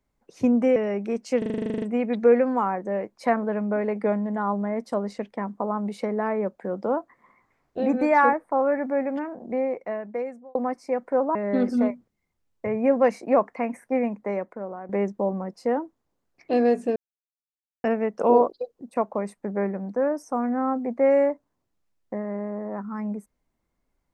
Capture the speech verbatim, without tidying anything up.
Hindi geçirdiği bir bölüm vardı. Chandler'ın böyle gönlünü almaya çalışırken falan bir şeyler yapıyordu. Bir Evet, diğer çok. favori bölümüm bir e, beyzbol maçı yapıyorlar. Hı E, hı. şey e, yılbaşı yok Thanksgiving'de yapıyorlar beyzbol maçı. Evet, evet. Evet O o çok. çok hoş bir bölümdü. Sonra bir de e, hangisi?